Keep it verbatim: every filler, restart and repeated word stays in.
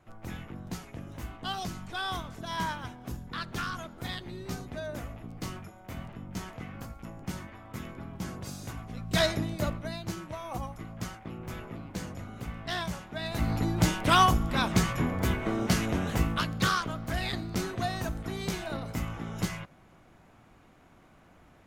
Of course, I, I got a brand new girl. She gave me a brand new walk and a brand new talk. I got a brand new way to feel.